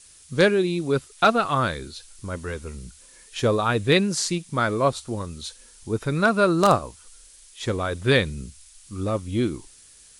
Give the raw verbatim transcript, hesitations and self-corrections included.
Verily, with other eyes, my brethren, shall I then seek my lost ones, with another love shall I then love you.